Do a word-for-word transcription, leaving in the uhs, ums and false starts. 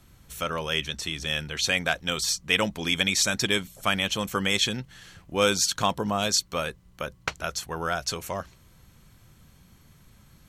federal agencies in. They're saying that no, they don't believe any sensitive financial information was compromised, but but that's where we're at so far.